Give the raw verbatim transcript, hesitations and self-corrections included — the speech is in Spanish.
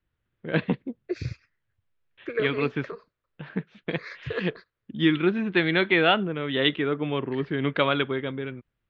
Y el Rossi, se- Loreto. y el Rossi se terminó quedando, ¿no? Y ahí quedó como Rusia y nunca más le puede cambiar el nombre.